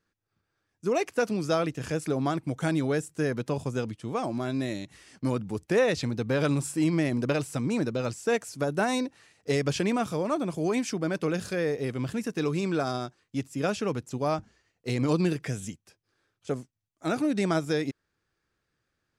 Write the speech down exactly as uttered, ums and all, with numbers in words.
זה אולי קצת מוזר להתייחס לאומן כמו קניה ווסט בתור חוזר בתשובה, אומן מאוד בוטה, שמדבר על נושאים, מדבר על סמים, מדבר על סקס, ועדיין בשנים האחרונות אנחנו רואים שהוא באמת הולך ומכניס את אלוהים ליצירה שלו בצורה מאוד מרכזית. עכשיו, אנחנו יודעים מה זה